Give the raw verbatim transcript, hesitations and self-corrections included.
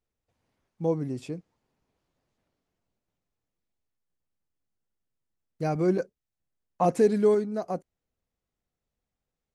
mobil için. Ya böyle Atari'li oyunla